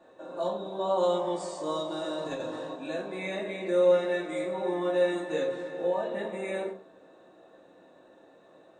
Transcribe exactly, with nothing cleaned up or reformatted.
الله الصمد لم يلد ولم يولد ولم يكن